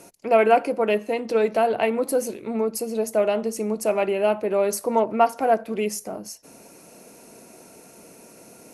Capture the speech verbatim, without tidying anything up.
La verdad que por el centro y tal hay muchos, muchos restaurantes y mucha variedad, pero es como más para turistas.